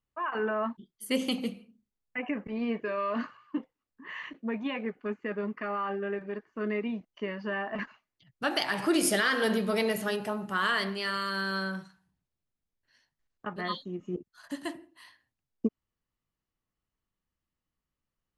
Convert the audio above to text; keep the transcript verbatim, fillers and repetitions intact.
Cavallo, Sì, hai capito? Ma chi è che possiede un cavallo? Le persone ricche, cioè. vabbè, alcuni ce l'hanno, tipo che ne so, in campagna. No? Vabbè, sì, sì.